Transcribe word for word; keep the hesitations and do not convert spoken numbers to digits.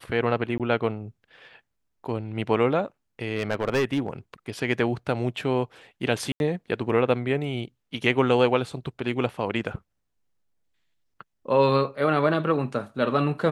fui a ver una película con, con mi polola, eh, me acordé de ti, weón, porque sé que te gusta mucho ir al cine y a tu polola también, y, y quedé con la duda de cuáles son tus películas favoritas. Oh, es una buena pregunta. La verdad nunca